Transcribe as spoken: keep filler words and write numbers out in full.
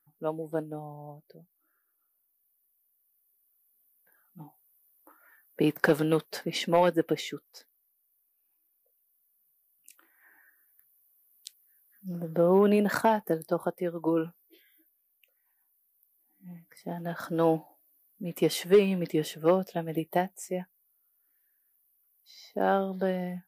לא מובנות, לא, בהתכוונות, לשמור את זה פשוט. ובואו ננחת אל תוך התרגול. כשאנחנו מתיישבים, מתיישבות למדיטציה, אפשר